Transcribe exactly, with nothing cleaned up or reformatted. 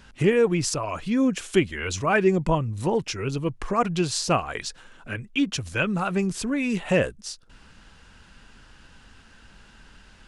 Here we saw huge figures riding upon vultures of a prodigious size, and each of them having three heads.